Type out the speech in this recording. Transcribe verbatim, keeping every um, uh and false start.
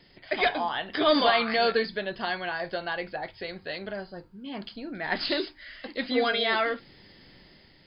Come on. Come on. I know there's been a time when I've done that exact same thing, but I was like, man, can you imagine if you... twenty hour